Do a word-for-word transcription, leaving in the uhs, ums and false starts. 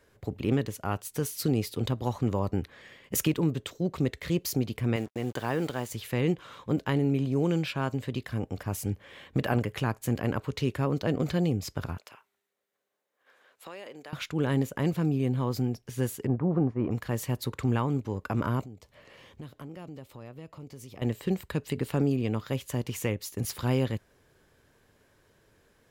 Probleme des Arztes zunächst unterbrochen worden. Es geht um Betrug mit Krebsmedikamenten in dreiunddreißig Fällen und einen Millionenschaden für die Krankenkassen. Mit angeklagt sind ein Apotheker und ein Unternehmensberater. Feuer im Dachstuhl eines Einfamilienhauses in Duvensee im Kreis Herzogtum Lauenburg am Abend. Nach Angaben der Feuerwehr konnte sich eine fünfköpfige Familie noch rechtzeitig selbst ins Freie retten.